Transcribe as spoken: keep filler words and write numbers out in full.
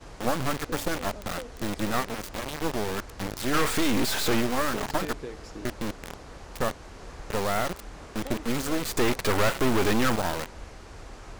one hundred percent uptime. You do not lose any reward, zero fees, so you earn one hundred percent. The lab, you can easily stake directly within your wallet.